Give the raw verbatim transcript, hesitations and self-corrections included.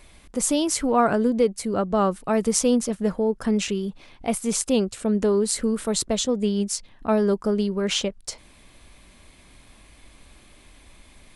The saints who are alluded to above are the saints of the whole country, as distinct from those who for special deeds are locally worshipped.